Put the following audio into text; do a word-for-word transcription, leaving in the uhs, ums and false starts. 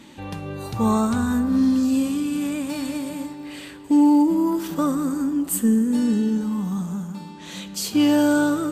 荒野无风自落，秋